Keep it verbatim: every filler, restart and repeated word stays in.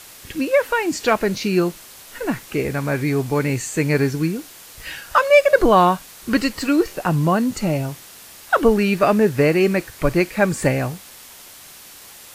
Dwi a fine strap and shield, and I ken I'm a real bonny singer as weel. I'm nae gonna blaw, but the truth I mun tell. I believe I'm a very McBuddick himsel.